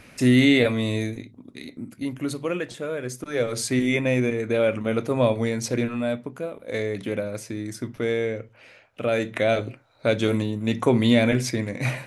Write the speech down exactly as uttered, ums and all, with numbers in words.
Sí, a mí, i- incluso por el hecho de haber estudiado cine y de, de habérmelo tomado muy en serio en una época, eh, yo era así súper radical. O sea, yo ni, ni comía en el cine.